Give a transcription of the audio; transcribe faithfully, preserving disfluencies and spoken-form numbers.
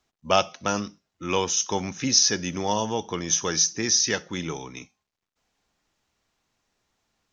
Batman lo sconfisse di nuovo con i suoi stessi aquiloni.